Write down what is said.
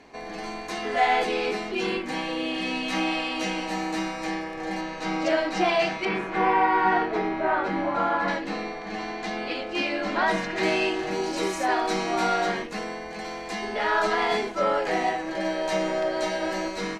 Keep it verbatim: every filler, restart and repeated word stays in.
Let it be me. Don't take this heaven from one. If you must cling to someone, now and forever.